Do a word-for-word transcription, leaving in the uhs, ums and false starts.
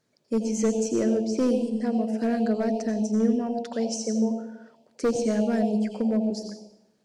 Yagize ati “Ababyeyi nta mafaranga batanze, niyo mpamvu twahisemo gutekera abana igikoma gusa.